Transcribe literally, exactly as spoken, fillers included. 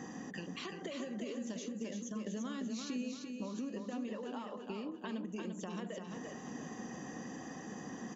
حتى اذا بدي انسى شو بدي انسى، اذا ما عندي شيء موجود قدامي لاقول اه اوكي انا بدي انسى هذا